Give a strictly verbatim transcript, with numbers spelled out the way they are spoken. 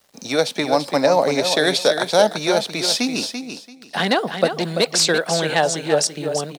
U S B one point oh? Are you serious? Because I have a U S B C. I know, but the mixer only has a U S B one